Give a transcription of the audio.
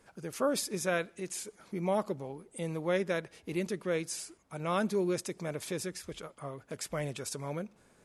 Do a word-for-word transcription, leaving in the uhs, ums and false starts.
The first is that it's remarkable in the way that it integrates a non-dualistic metaphysics, which I'll explain in just a moment,